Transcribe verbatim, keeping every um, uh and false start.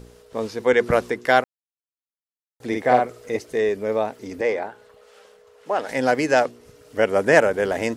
donde se puede practicar, aplicar esta nueva idea, bueno, en la vida verdadera de la gente.